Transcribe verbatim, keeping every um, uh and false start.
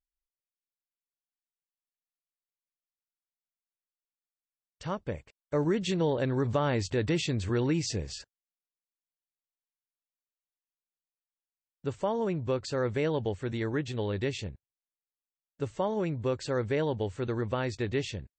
Original and revised editions releases. The following books are available for the original edition. The following books are available for the revised edition.